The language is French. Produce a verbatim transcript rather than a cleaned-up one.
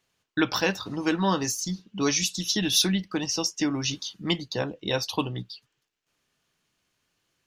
Le prêtre, nouvellement investi, doit justifier de solides connaissances théologiques, médicales et astronomiques.